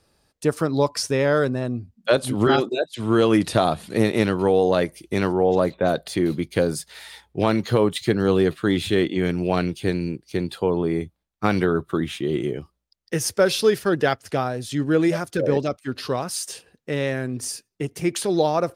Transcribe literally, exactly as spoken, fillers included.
different looks there. And then that's real. That's really tough in, in a role like in a role like that too, because one coach can really appreciate you and one can can totally underappreciate you. Especially for depth guys, you really have to build up your trust, and it takes a lot of